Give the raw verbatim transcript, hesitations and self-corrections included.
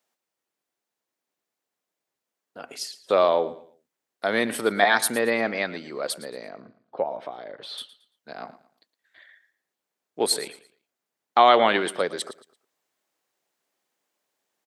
Nice. So I'm in for the Mass Mid-Am and the U S Mid-Am qualifiers now. We'll see. All I want to do is play this